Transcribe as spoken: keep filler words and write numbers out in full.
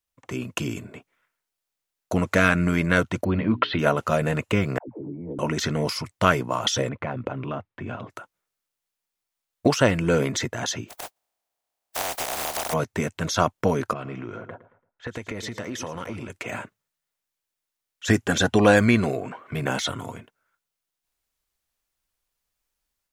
Tiin kiinni. Kun käännyin, näytti kuin yksijalkainen kengä olisi noussut taivaaseen kämpän lattialta. Usein löin sitä siitä. Roitti, etten saa poikaani lyödä. Se tekee sitä isona ilkeään. Sitten se tulee minuun, minä sanoin.